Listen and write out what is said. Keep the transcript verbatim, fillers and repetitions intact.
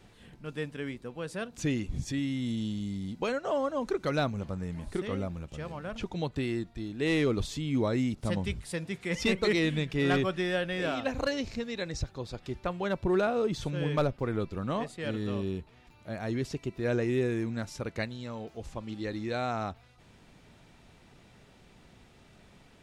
no te entrevisto, ¿puede ser? Sí, sí. Bueno, no, no, creo que hablamos la pandemia. Creo ¿Sí? que hablamos la pandemia. ¿Llegamos a hablar? Yo como te, te leo, lo sigo ahí, estamos. Sentís, sentís que siento que, que la cotidianidad. Y las redes generan esas cosas que están buenas por un lado y son sí. muy malas por el otro, ¿no? Es cierto. Eh, hay veces que te da la idea de una cercanía o, o familiaridad